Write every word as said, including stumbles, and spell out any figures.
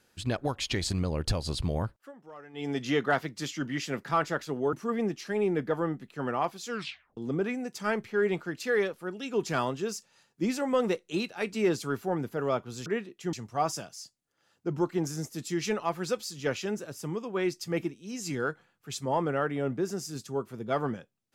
Network's Jason Miller tells us more. From broadening the geographic distribution of contracts award, improving the training of government procurement officers, limiting the time period and criteria for legal challenges, these are among the eight ideas to reform the federal acquisition process. The Brookings Institution offers up suggestions as some of the ways to make it easier for small minority-owned businesses to work for the government.